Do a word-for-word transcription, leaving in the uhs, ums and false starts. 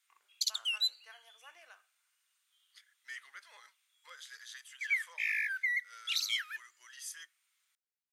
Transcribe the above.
Enfin, dans les dernières années, là. Mais complètement, ouais. Moi, je l'ai étudié fort euh, au, au lycée.